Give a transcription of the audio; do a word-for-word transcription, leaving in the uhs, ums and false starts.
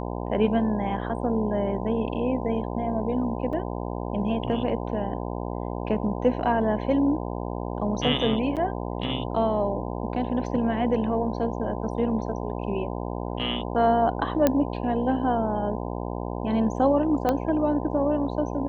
تقريبا حصل زي ايه زي خناقة ما بينهم كده، ان هي اتفقت، كانت متفقة على فيلم او مسلسل امم ليها. امم اه وكان في نفس الميعاد اللي هو مسلسل تصوير المسلسل الكبير. امم فاحمد مكي قال لها يعني نصور المسلسل وبعد كده صوري المسلسل